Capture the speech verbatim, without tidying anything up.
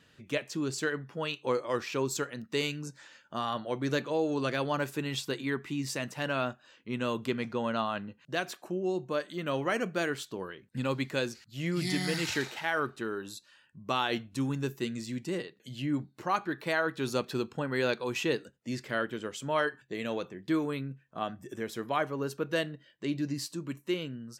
get to a certain point or, or show certain things, um, or be like, oh, like I want to finish the earpiece antenna, you know, gimmick going on. That's cool, but, you know, write a better story, you know, because you yeah. diminish your characters by doing the things you did. You prop your characters up to the point where you're like, oh shit, these characters are smart, they know what they're doing, um, they're survivalists, but then they do these stupid things